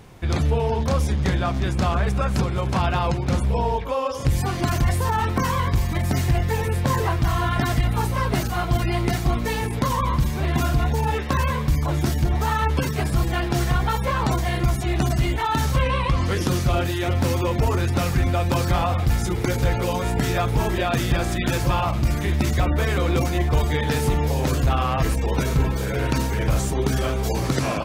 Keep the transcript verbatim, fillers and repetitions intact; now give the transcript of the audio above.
Los pocos y que la fiesta está solo para unos pocos. Por la resaca, el secreto está la cara de pasta de favor y el de contexto. Pero no culpen con sus juguetes que son de alguna mafia o de los Illuminati. Ellos darían todo por estar brindando acá. Sufren de conspirafobia y así les va. Critican pero lo único que les importa es poder romper el pedazo de la torta.